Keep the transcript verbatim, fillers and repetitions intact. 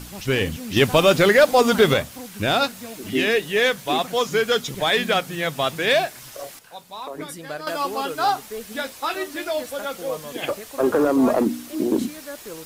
ये पता चल गया पॉजिटिव है ना? ये ये बापों से जो छुपाई जाती हैं बातें और बाप का क्या मानना, ये सारी चीजें ऊपर जाती हैं। अंकल हम